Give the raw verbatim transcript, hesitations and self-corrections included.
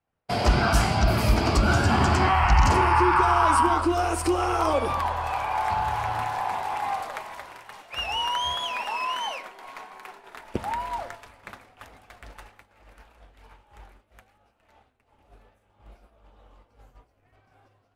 Thank you guys for Glass Cloud!